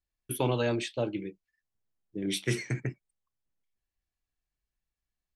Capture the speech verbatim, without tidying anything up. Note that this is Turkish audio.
Sonra dayamışlar gibi demişti.